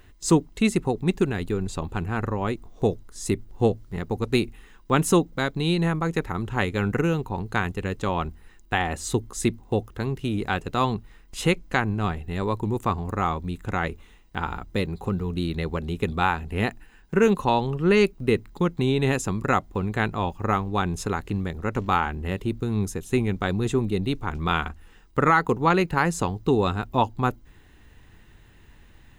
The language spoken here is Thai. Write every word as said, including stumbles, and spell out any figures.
ศุกร์ที่สิบหกมิถุนายนสองพันห้าร้อยหกสิบหกเนี่ยปกติวันศุกร์แบบนี้นะมักจะถามไถ่กันเรื่องของการจราจรแต่ศุกร์สิบหกทั้งทีอาจจะต้องเช็คกันหน่อยนะว่าคุณผู้ฟังของเรามีใครเป็นคนดวงดีในวันนี้กันบ้างเนี่ยเรื่องของเลขเด็ดงวดนี้นะฮะสำหรับผลการออกรางวัลสลากกินแบ่งรัฐบาลนะฮะที่เพิ่งเสร็จสิ้นกันไปเมื่อช่วงเย็นที่ผ่านมาปรากฏว่าเลขท้ายสองตัวฮะออกมา